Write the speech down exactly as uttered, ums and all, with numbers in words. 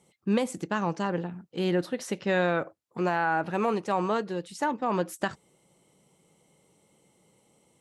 mais c'était pas rentable. Et le truc, c'est que on a vraiment, on était en mode, tu sais, un peu en mode start